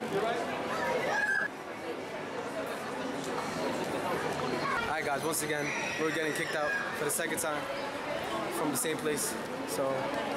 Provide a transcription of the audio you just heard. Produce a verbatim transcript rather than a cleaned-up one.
Alright guys, once again, we're getting kicked out for the second time from the same place. So